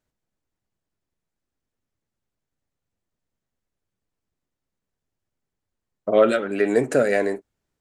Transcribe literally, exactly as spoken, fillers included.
اه لا، لان انت يعني